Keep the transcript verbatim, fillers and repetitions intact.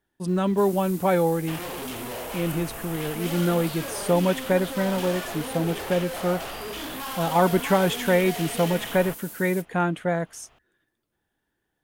Number one priority in his career, even though he gets so much credit for analytics and so much credit for uh, arbitrage trades and so much credit for creative contracts.